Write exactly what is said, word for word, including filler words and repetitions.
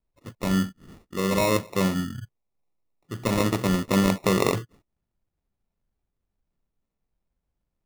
que están logrados con justamente con el tema este de